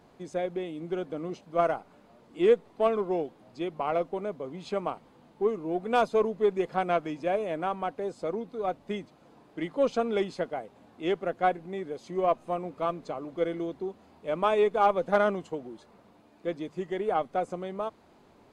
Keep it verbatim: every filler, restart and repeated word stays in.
સાહેબે ઇન્દ્રધનુષ દ્વારા એક પણ રોગ જે બાળકોને ભવિષ્યમાં કોઈ રોગના સ્વરૂપે દેખા ના દઈ જાય એના માટે શરૂઆતથી જ પ્રિકોશન લઈ શકાય એ પ્રકારની રસીઓ આપવાનું કામ ચાલુ કરેલું હતું. એમાં એક આ વધારાનું છોગું છે કે જેથી કરી આવતા સમયમાં